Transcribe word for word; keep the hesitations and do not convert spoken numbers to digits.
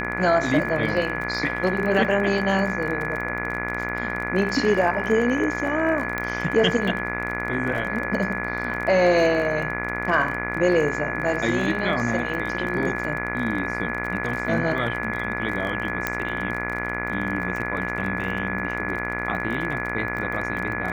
Nossa, Literal. Não, gente. Vou me mudar pra Minas. Vou me mudar pra Minas. Mentira, ai, que delícia! E assim. Exato. é... Tá, beleza. Barzinho, aí legal, né? Centro, tipo, isso. Então, centro uhum. eu acho um lugar muito legal de você ir. E você pode também, deixa eu ver. Ah, tem ali, né, perto da Praça de Verdade,